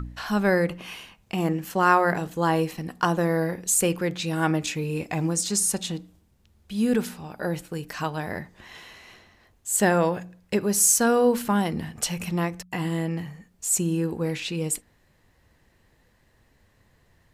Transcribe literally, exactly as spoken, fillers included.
covered in flower of life and other sacred geometry, and was just such a beautiful earthly color. So it was so fun to connect and see where she is.